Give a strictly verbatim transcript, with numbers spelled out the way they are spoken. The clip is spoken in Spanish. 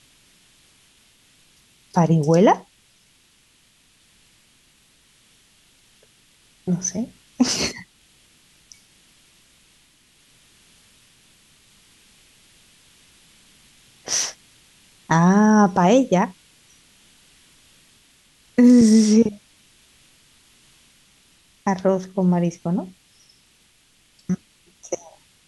¿Parihuela? No sé. Ah, paella. Sí. Arroz con marisco, ¿no? Sí.